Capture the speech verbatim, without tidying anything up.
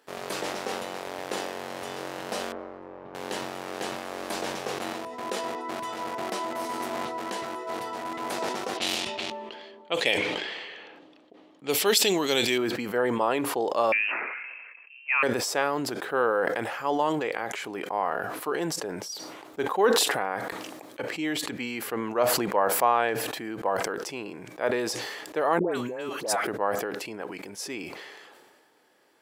Okay, the first thing we're going to do is be very mindful of where the sounds occur and how long they actually are. For instance, the chords track appears to be from roughly bar five to bar thirteen. That is, there are no notes after bar thirteen that we can see.